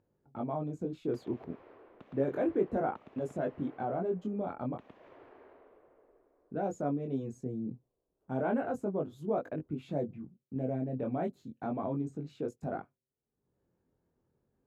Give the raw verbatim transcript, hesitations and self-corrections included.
a ma'aunin Celsius uku. Daga ƙarfe tara na safe a ranar Juma'a za a samu yanayin sanyi. A ranar Asabar zuwa ƙarfe sha biyu na rana da maki a ma'aunin Celsius tara.